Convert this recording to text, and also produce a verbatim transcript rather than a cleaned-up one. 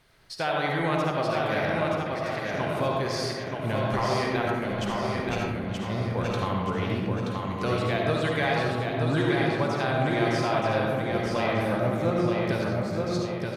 Style, like, if you want to talk about like that, don't focus, you know, probably not or Tom Brady or Tom. Those guys, those are guys, those are guys. What's happening outside of playing for them?